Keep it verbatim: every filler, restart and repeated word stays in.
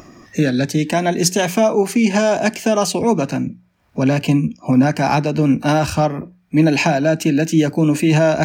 هي التي كان الاستعفاء فيها أكثر صعوبة، ولكن هناك عدد آخر من الحالات التي يكون فيها